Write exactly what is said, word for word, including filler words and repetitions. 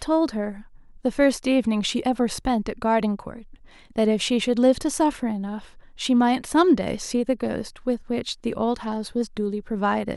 told her, the first evening she ever spent at Gardencourt, that if she should live to suffer enough, she might some day see the ghost with which the old house was duly provided.